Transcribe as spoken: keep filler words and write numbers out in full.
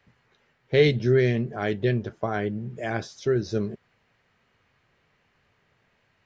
Hadrian identified asterism.